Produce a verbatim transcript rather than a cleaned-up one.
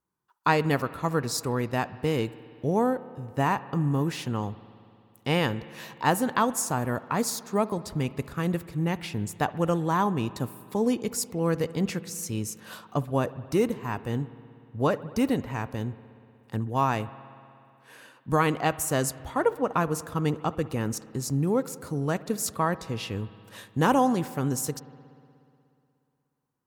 I had never covered a story that big or that emotional. And as an outsider, I struggled to make the kind of connections that would allow me to fully explore the intricacies of what did happen, what didn't happen, and why. Brian Epps says part of what I was coming up against is Newark's collective scar tissue, not only from the six